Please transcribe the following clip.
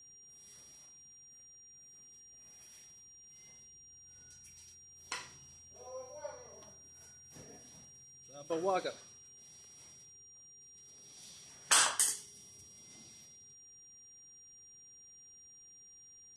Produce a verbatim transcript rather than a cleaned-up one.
Barwaga.